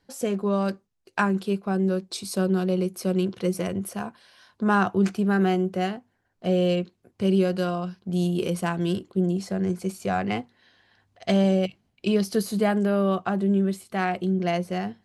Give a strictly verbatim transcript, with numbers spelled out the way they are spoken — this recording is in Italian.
Seguo anche quando ci sono le lezioni in presenza, ma ultimamente è periodo di esami, quindi sono in sessione e io sto studiando ad università inglese